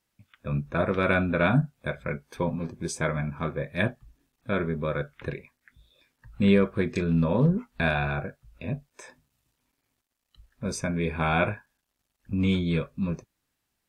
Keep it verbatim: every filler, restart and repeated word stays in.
De tar varandra, därför att två multiplicerar med en halv är ett. Då har vi bara tre. nio upphöjt till noll är ett. Och sen vi har nio multiplicerar